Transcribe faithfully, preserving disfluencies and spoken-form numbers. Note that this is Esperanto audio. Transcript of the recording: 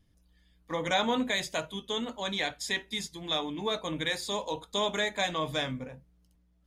Programon kaj statuton oni akceptis dum la unua kongreso oktobre kaj novembre.